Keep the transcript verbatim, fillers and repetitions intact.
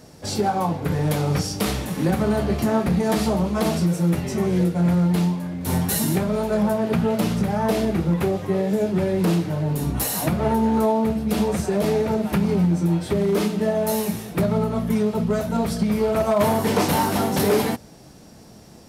Sharp bells, never let the count hills on the mountains of Taven. Never let the hide the crooked tide of a broken raven. Never know what people say on feelings and trading. Never let them feel the breath of steel and all these times I'm saving.